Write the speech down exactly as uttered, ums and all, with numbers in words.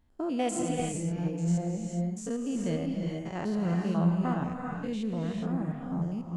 Yes, so we did.